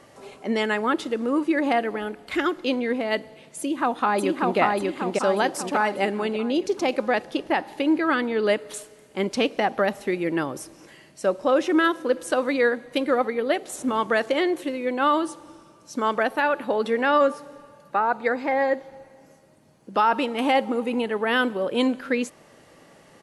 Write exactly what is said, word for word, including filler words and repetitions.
And then I want you to move your head around, count in your head, see how high see you how can get. High you can get. So let's try, and when you need to take a breath, keep that finger on your lips and take that breath through your nose. So close your mouth, lips over your, finger over your lips, small breath in through your nose, small breath out, hold your nose, bob your head. Bobbing the head, moving it around will increase